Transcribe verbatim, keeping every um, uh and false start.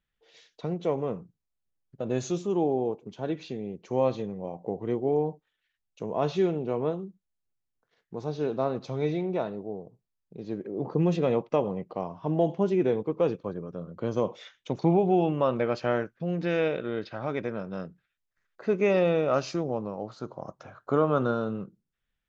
장점은 일단 내 스스로 좀 자립심이 좋아지는 것 같고, 그리고 좀 아쉬운 점은 뭐 사실 나는 정해진 게 아니고 이제 근무 시간이 없다 보니까 한 번 퍼지게 되면 끝까지 퍼지거든. 그래서 좀 그 부분만 내가 잘 통제를 잘 하게 되면은 크게 아쉬운 거는 없을 것 같아. 그러면은